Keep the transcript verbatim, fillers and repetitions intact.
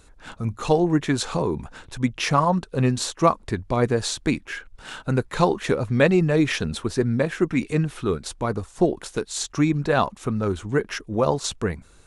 and Coleridge's home to be charmed and instructed by their speech, and the culture of many nations was immeasurably influenced by the thoughts that streamed out from those rich well springs.